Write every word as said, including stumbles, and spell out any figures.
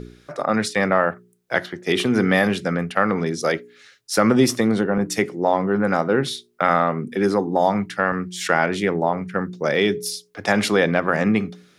have to understand our expectations and manage them internally. Is like some of these things are going to take longer than others. Um, it is a long-term strategy, a long-term play. It's potentially a never-ending.